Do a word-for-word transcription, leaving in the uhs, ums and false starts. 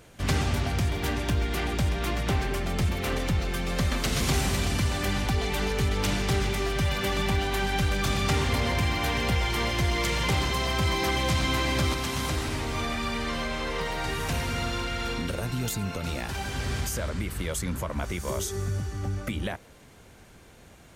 Radio Sintonía. Servicios informativos. Pilar.